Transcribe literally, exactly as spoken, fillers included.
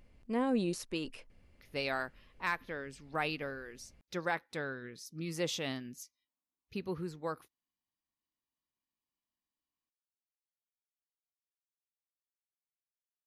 Now you speak. They are actors, writers, directors, musicians, people whose work